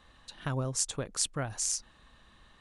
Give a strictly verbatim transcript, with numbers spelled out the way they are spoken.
How else to express?